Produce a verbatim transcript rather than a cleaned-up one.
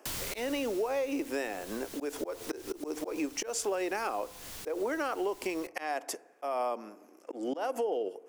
any way then, with what, the, with what you've just laid out, that we're not looking at um, level